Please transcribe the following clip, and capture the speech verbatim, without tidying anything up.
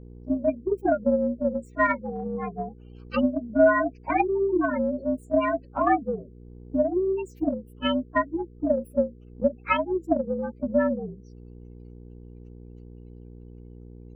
He would disobey to his father and mother, and would go out early in the morning and stay out all day, playing in the streets and public places with idle children of his own age.